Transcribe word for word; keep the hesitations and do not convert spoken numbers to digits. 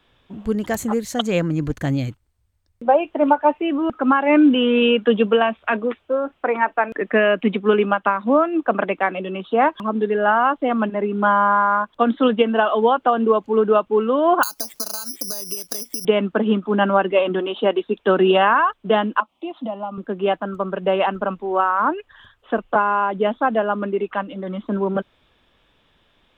Bu Nika sendiri saja yang menyebutkannya. Baik, terima kasih Bu. Kemarin di tujuh belas Agustus peringatan ke tujuh puluh lima tahun kemerdekaan Indonesia. Alhamdulillah saya menerima Konsul Jenderal Award tahun dua ribu dua puluh atas peran sebagai Presiden Perhimpunan Warga Indonesia di Victoria dan aktif dalam kegiatan pemberdayaan perempuan serta jasa dalam mendirikan Indonesian Women